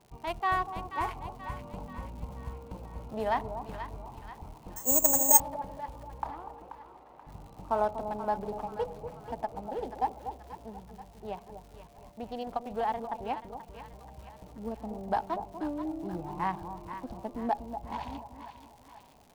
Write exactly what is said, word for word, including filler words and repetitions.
Hai Kak, eh? Bila? Ini teman Mbak. Kalau teman Mbak beli kopi, tetap membeli kan? Iya. Bikinin kopi gula aren satu ya. Buat teman Mbak kan? Iya. Untuk teman Mbak.